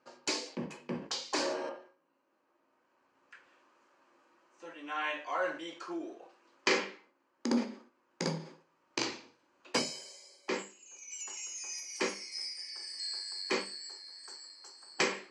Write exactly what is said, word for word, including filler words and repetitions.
thirty-nine, R and B Cool.